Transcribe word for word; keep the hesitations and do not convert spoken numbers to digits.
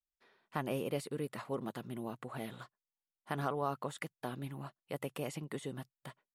Hän ei edes yritä hurmata minua puheella. Hän haluaa koskettaa minua ja tekee sen kysymättä,